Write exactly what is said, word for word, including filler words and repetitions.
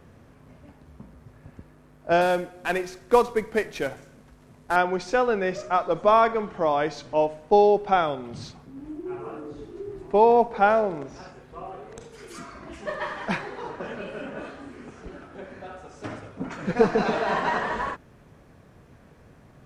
Um, and it's God's big picture. And we're selling this at the bargain price of four pounds. Four pounds. That's a setup.